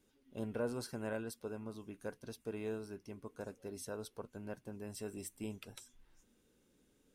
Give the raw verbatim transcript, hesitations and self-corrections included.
En rasgos generales podemos ubicar tres periodos de tiempo caracterizados por tener tendencias distintas.